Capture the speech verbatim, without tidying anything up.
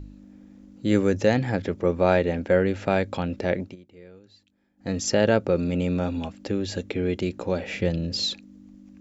You would then have to provide and verify contact details and set up a minimum of two security questions.